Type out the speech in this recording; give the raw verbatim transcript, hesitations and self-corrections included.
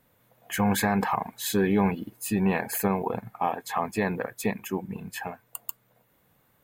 中山堂是用以纪念僧文而常见的建筑名称。